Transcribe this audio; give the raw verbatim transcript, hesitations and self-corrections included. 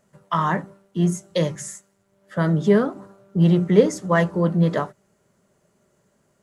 R is x. From here, we replace y coordinate of